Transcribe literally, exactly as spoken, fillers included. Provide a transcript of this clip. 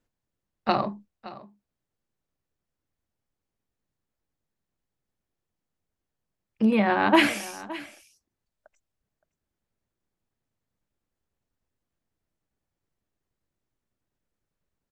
Oh, oh. Yeah. Yeah.